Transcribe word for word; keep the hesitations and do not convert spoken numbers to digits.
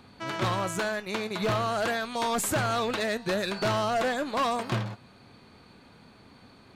نازنین یار ما سول دلدار ما